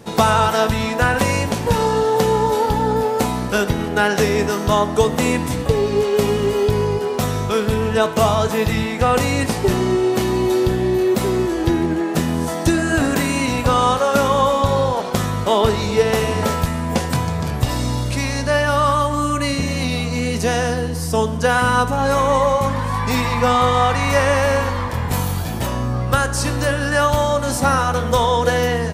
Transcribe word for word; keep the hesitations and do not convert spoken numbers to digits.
바람이 날리면 흩날리는 먼 꽃잎이 울려 퍼질 이 거리를 둘이 걸어요. 오예 그대여 우리 이제 손잡아요. 이 거리에 마침 들려오는 사랑 노래